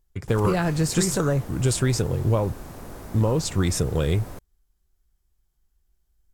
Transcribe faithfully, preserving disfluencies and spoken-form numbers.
Like there were yeah, just, just recently. Just recently. Well, most recently,